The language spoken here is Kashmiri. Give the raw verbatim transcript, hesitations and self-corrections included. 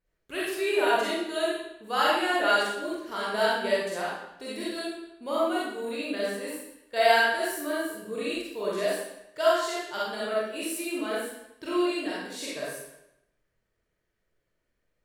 پرتھوی راجن کٔر واریاہ راجپوت خاندان یکجا تہٕ دِتُن محمد غوری نسدِس قیادتس منٛز غورید فوجس کاہ شیتھ اکنمتھ عیسوی منٛز تروری نکھٕ شکست۔